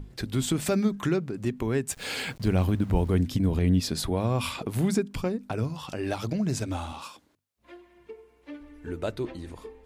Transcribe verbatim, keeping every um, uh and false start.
de ce fameux club des poètes de la rue de Bourgogne qui nous réunit ce soir. Vous êtes prêts? Alors, largons les amarres. Le bateau ivre.